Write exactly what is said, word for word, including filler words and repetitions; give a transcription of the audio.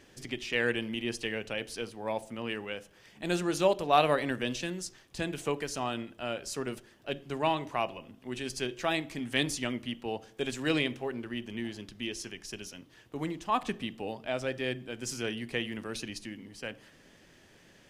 to get shared in media stereotypes, as we're all familiar with. And as a result, a lot of our interventions tend to focus on uh, sort of a, the wrong problem, which is to try and convince young people that it's really important to read the news and to be a civic citizen. But when you talk to people, as I did, uh, this is a U K university student who said,